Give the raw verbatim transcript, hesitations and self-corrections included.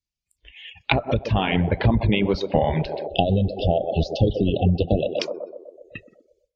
At the time the company was formed, Island Park was totally undeveloped.